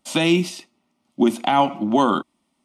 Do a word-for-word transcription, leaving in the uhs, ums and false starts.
Faith without work